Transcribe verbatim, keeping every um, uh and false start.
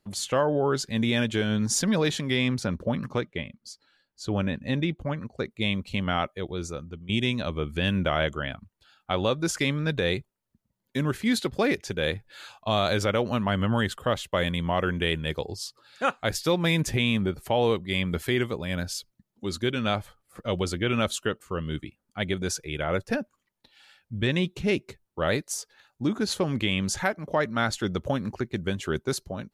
Star Wars, Indiana Jones, simulation games, and point-and-click games. So when an indie point-and-click game came out, it was uh, the meeting of a Venn diagram. I loved this game in the day and refused to play it today, uh, as I don't want my memories crushed by any modern-day niggles. I still maintain that the follow-up game, The Fate of Atlantis, was good enough. Uh, was a good enough script for a movie. I give this eight out of ten. Benny Cake writes, Lucasfilm Games hadn't quite mastered the point-and-click adventure at this point,